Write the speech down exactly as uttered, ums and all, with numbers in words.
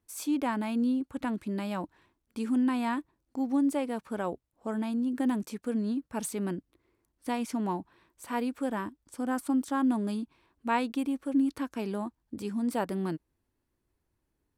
सि दानायनि फोथांफिन्नायाव दिहुन्नाया गुबुन जायगाफोराव हरनायनि गोनांथिफोरनि फारसेमोन, जाय समाव साड़िफोरा सरासनस्रा नङै बायगिरिफोरनि थाखायल' दिहुन जादोंमोन।